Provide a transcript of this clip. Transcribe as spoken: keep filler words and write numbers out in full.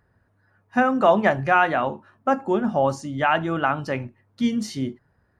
香港人加油，不管何時也要冷靜，堅持